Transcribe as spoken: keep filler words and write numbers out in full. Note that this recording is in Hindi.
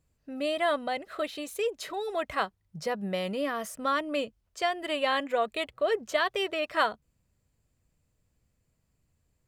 मेरा मन खुशी से झूम उठा जब मैंने आसमान में चंद्रयान रॉकेट को जाते देखा।